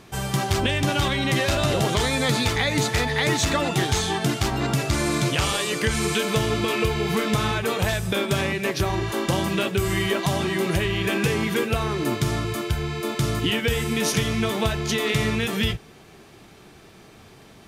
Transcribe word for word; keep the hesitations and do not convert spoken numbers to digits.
Neem er nog een keer. Jongens, alleen als hij ijs en ijskoud is. Ja, je kunt het wel beloven, maar daar hebben wij niks aan. Want dat doe je al je hele leven lang. Je weet misschien nog wat je in het weekend